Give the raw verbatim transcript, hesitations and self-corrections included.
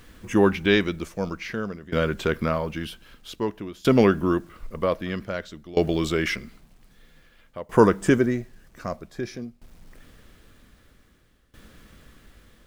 George David, the former chairman of United Technologies, spoke to a similar group about the impacts of globalization, how productivity, competition,